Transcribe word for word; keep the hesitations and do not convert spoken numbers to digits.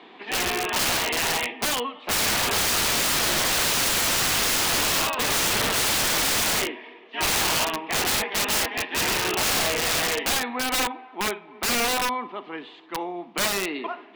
I went outward bound for Frisco Bay.